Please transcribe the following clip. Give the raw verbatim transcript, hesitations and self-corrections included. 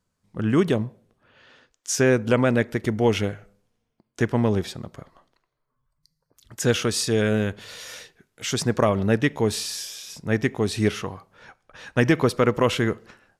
людям, це для мене як таке, Боже, ти помилився, напевно. Це щось, щось неправильно. Найди когось, найди когось гіршого. Найди когось, перепрошую,